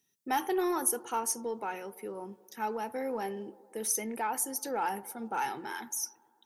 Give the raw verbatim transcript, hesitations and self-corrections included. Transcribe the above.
Methanol is a possible biofuel, however, when the syngas is derived from biomass.